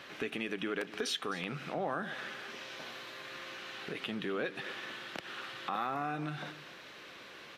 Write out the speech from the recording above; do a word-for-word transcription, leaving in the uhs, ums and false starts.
they can either do it at this screen or they can do it on